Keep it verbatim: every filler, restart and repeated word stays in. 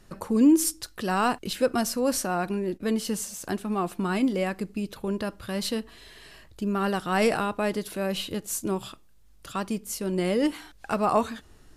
Kunst, klar, ich würde mal so sagen, wenn ich es einfach mal auf mein Lehrgebiet runterbreche, die Malerei arbeitet für euch jetzt noch traditionell, aber auch